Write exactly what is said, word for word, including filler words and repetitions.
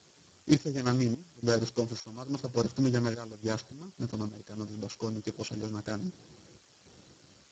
ήρθε για να μείνει. Δεν το αρισκόμαστε στο μάτι μας, θα πορευτούμε για μεγάλο διάστημα με τον Αμερικανό της Μπασκόνη και πώς αλλιώς να κάνει.